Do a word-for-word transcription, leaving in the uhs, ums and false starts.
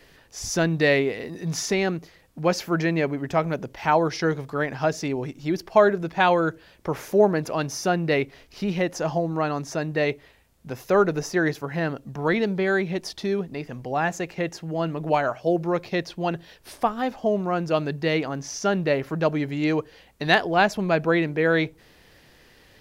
Sunday. And, and Sam, West Virginia, we were talking about the power stroke of Grant Hussey. Well, he, he was part of the power performance on Sunday. He hits a home run on Sunday, the third of the series for him. Braden Berry hits two. Nathan Blasek hits one. McGuire Holbrook hits one. Five home runs on the day on Sunday for W V U. And that last one by Braden Berry,